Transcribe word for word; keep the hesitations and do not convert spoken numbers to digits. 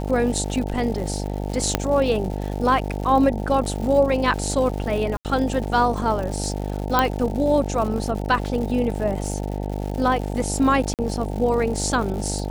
grown stupendous, destroying, like armored gods roaring at swordplay in a hundred Valhallas, like the war drums of battling universe, like the smitings of warring suns.